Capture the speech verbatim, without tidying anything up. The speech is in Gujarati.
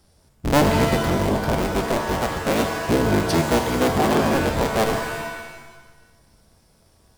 મૌલિક કાર્યો ખરીદી કરતા વખતે તે નીચી કોટીનો ભાવ ન લેવો પડે.